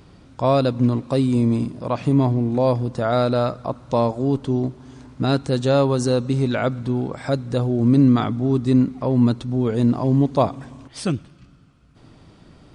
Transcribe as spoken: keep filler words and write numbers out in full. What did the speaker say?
قال ابن القيم رحمه الله تعالى: الطاغوت ما تجاوز به العبد حده من معبود أو متبوع أو مطاع. حسنت.